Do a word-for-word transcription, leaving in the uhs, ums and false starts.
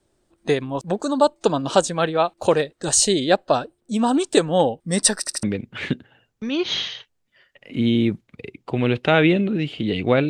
で、もう僕のバットマンの始まりはこれだし、やっぱ今見てもめちゃくちゃ... Mish, y como lo estaba viendo dije ya igual